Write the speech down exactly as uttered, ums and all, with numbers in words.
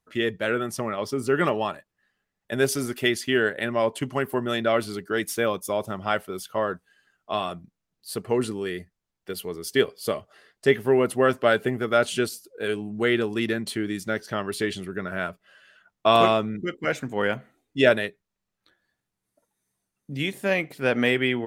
P A better than someone else's, they're going to want it. And this is the case here. And while two point four million dollars is a great sale, it's the all-time high for this card. Um, supposedly, this was a steal. So take it for what it's worth, but I think that that's just a way to lead into these next conversations we're going to have. Um, quick, quick question for you. Yeah, Nate. Do you think that maybe